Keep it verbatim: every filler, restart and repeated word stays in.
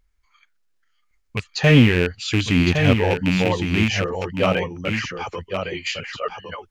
With tenure, Suzy had more leisure for yachting leisure publications.